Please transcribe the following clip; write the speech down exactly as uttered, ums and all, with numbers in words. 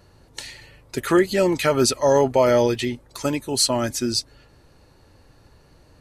The curriculum covers oral biology, clinical sciences,